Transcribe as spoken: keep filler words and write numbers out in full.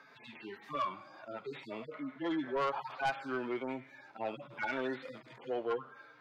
G P U flow, uh, based on where you were, how fast you were moving, uh, what the boundaries of the control were.